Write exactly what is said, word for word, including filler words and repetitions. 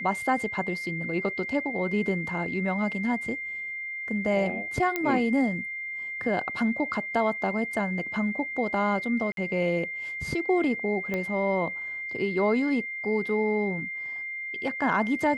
마사지 받을 수 있는 거. 이것도 태국 어디든 다 유명하긴 하지. 근데 어, 응, 치앙마이는 그 방콕 갔다 왔다고 했지 않은데 방콕보다 좀 더 되게 시골이고 그래서 되게 여유 있고 좀 약간 아기자기